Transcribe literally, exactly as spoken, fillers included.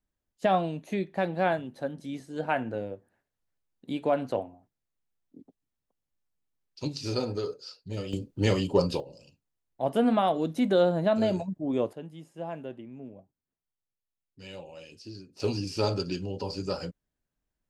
像去看看成吉思汗的衣冠冢，成吉思汗的没有衣没有衣冠冢哎。哦，真的吗？我记得很像内蒙对，古有成吉思汗的陵墓啊。没有哎。其实成吉思汗的陵墓到现在还